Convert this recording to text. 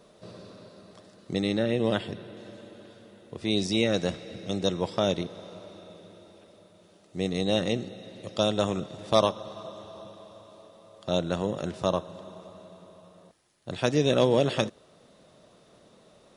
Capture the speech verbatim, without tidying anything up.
من إناء واحد. وفيه زيادة عند البخاري من إناء يقال له الفرق، قال له الفرق. الحديث الأول حديث